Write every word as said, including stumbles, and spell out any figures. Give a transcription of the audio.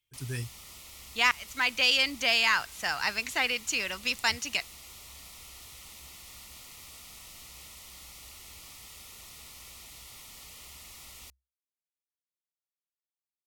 today. Yeah, it's my day in, day out, so I'm excited too. It'll be fun to get.